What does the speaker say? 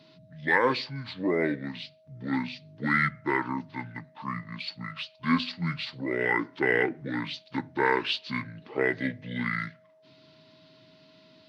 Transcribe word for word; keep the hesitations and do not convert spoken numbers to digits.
last week's Raw was was way better than the previous week's. This week's Raw, I thought, was the best in probably